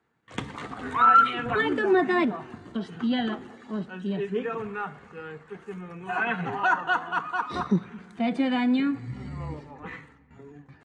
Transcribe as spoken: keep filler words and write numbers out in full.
Ay, tu matar. Hostia, la hostia. ¿Te ha hecho daño?